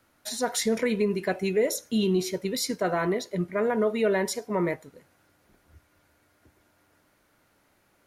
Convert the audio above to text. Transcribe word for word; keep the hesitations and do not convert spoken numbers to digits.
Diverses accions reivindicatives i iniciatives ciutadanes emprant la no violència com a mètode.